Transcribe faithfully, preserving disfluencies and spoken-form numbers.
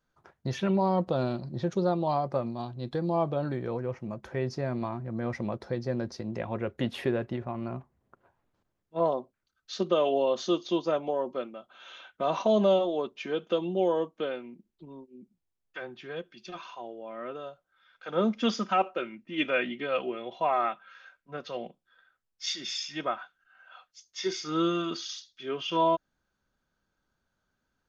你是墨尔本，你是住在墨尔本吗？你对墨尔本旅游有什么推荐吗？有没有什么推荐的景点或者必去的地方呢？哦，是的，我是住在墨尔本的。然后呢，我觉得墨尔本，嗯，感觉比较好玩儿的，可能就是它本地的一个文化那种气息吧。其实是，比如说。